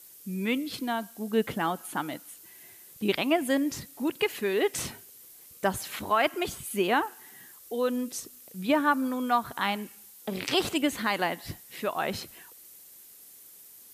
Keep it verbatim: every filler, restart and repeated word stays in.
Münchner Google Cloud Summits. Die Ränge sind gut gefüllt. Das freut mich sehr. Und wir haben nun noch ein richtiges Highlight für euch.